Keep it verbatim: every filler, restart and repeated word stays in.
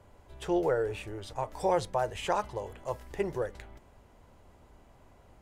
Tool wear issues are caused by the shock load of pin brake.